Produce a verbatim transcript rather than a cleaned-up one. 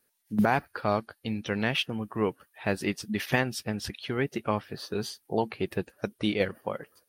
Babcock International Group has its defense and security offices located at the airport.